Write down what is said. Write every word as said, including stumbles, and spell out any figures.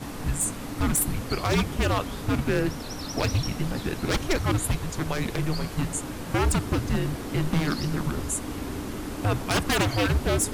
is go to sleep, but I cannot go to bed. Well, I can get in my bed, but I can't go to sleep until my I know my kids' phones are plugged in and they are in their rooms. Um, I've got a hard and fast